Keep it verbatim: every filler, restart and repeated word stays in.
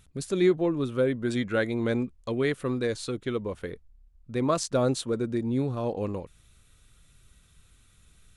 Mister Leopold was very busy dragging men away from their circular buffet. They must dance whether they knew how or not.